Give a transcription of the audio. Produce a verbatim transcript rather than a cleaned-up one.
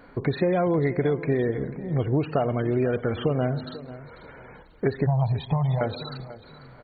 Porque si hay algo que creo que nos gusta a la mayoría de personas es que las historias